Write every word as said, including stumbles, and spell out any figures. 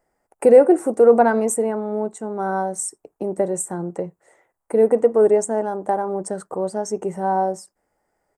Creo que el futuro para mí sería mucho más interesante. Creo que te podrías adelantar a muchas cosas y quizás